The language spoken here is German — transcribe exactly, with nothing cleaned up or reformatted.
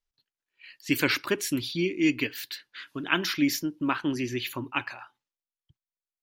Sie verspritzen hier ihr Gift, und anschließend machen sie sich vom Acker.